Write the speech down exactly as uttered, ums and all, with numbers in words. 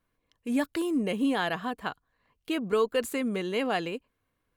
یقین نہیں آ رہا تھا کہ بروکر سے ملنے والے